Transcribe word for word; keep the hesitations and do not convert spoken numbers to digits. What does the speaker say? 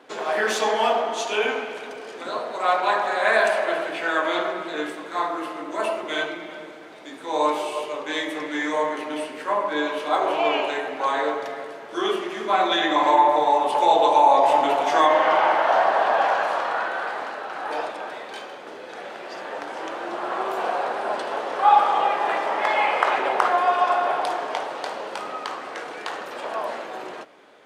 I hear someone, Stu? Well, what I'd like to ask, Mister Chairman, is for Congressman Westerman, because uh, being from New York as Mister Trump is, I was a little taken by it. Bruce, would you mind leading a hog call? Let's call the hogs for Mister Trump.